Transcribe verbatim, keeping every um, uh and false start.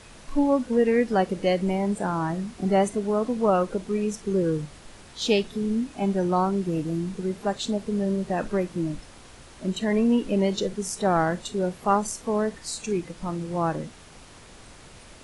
Pool glittered like a dead man's eye, and as the world awoke a breeze blew, shaking and elongating the reflection of the moon without breaking it, and turning the image of the star to a phosphoric streak upon the water.